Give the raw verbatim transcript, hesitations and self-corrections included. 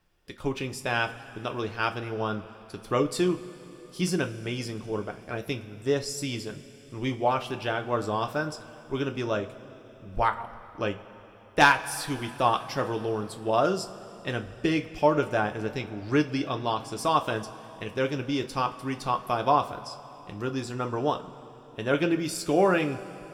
the coaching staff would not really have anyone to throw to. He's an amazing quarterback. And I think this season, when we watch the Jaguars offense, we're going to be like, wow, like that's who we thought Trevor Lawrence was. And a big part of that is I think Ridley unlocks this offense. And if they're going to be a top three, top five offense, and Ridley's their number one, and they're going to be scoring